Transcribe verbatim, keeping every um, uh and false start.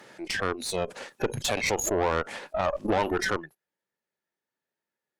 in terms of the potential for uh, longer term